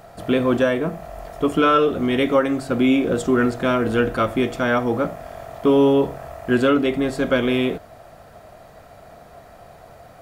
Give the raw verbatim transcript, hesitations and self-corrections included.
Display हो जाएगा। तो फ़िलहाल मेरे अकॉर्डिंग सभी स्टूडेंट्स का रिज़ल्ट काफ़ी अच्छा आया होगा। तो रिज़ल्ट देखने से पहले